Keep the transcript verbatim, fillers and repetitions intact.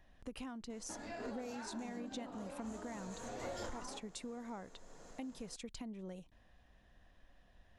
The Countess raised Mary gently from the ground, pressed her to her heart, and kissed her tenderly.